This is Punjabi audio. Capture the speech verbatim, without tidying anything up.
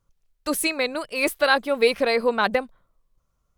ਤੁਸੀਂ ਮੈਨੂੰ ਇਸ ਤਰ੍ਹਾਂ ਕਿਉਂ ਵੇਖ ਰਹੇ ਹੋ, ਮੈਡਮ?